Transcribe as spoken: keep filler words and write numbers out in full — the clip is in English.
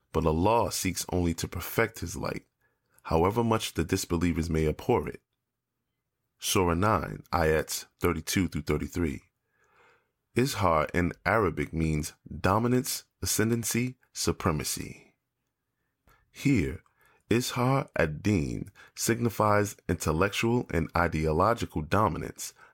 but Allah seeks only to perfect his light, however much the disbelievers may abhor it. Surah nine, ayats thirty-two through thirty-three. Izhar in Arabic means dominance, ascendancy, supremacy. Here, Izhar ad-Din signifies intellectual and ideological dominance,